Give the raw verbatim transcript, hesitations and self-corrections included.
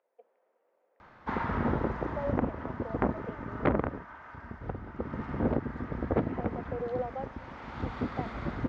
ใครจะไปรู้เราก็แบบ